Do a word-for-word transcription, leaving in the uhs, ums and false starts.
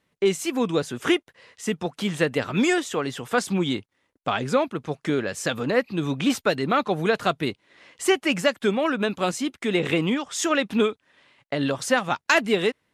Et si vos doigts se fripent, c'est pour qu'ils adhèrent mieux sur les surfaces mouillées. Par exemple, pour que la savonnette ne vous glisse pas des mains quand vous l'attrapez. C'est exactement le même principe que les rainures sur les pneus. Elles leur servent à adhérer